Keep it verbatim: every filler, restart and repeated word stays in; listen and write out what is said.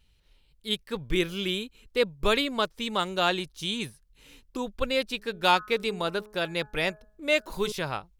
इक बिरली ते बड़ी मती मंग आह्‌ली चीज तुप्पने च इक गाह्कै दी मदद करने परैंत्त में खुश हा।